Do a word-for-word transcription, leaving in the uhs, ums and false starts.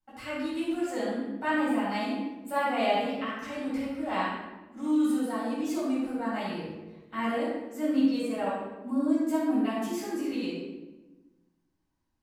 थागिबिफोरजों बानायजानाय जायगायारि आखाइ लुथायफोरा रुजुजायै बिसम्बिफोर बानायो आरो जोंनि गेजेराव मोजां मोन्दांथि सोमजिहोयो।